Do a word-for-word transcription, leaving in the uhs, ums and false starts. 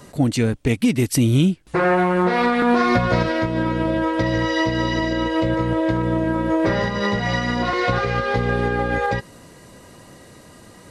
공저 백기 대진이